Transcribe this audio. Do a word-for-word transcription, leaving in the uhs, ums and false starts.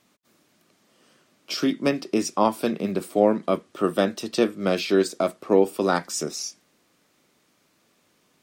Treatment is often in the form of preventative measures of prophylaxis.